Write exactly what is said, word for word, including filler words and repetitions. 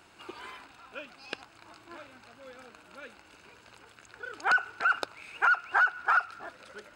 Vai! Vai, anche voi, vai!